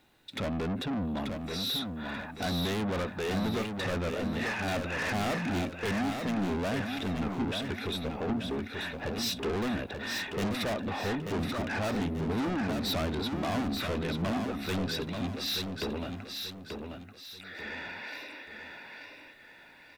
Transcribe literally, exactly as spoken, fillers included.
months, and they were at the end of their tether, and they had hardly anything left in the house because the hogwood had stolen it. In fact, the hogwood could hardly move inside his mouth for the amount of things that he'd stolen.